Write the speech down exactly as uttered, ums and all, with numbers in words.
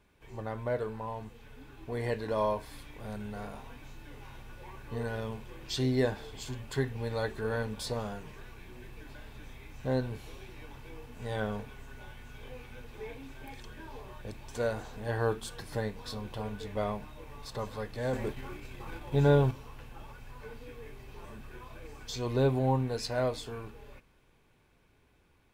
when I met her mom, we hit it off, and uh, you know, she uh, she treated me like her own son, and you know, it uh, it hurts to think sometimes about stuff like that, but you know, she'll live on in this house or